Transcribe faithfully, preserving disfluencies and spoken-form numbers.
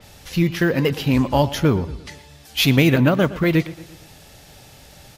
future, and it came all true. She made another prediction.